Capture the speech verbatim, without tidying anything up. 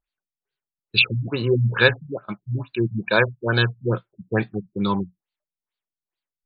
Ich habe Ihr Interesse am Kampf gegen die Geisternetze zur Kenntnis genommen.